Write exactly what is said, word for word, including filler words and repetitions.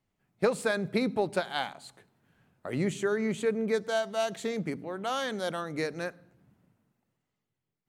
He'll send people to ask, are you sure you shouldn't get that vaccine? People are dying that aren't getting it.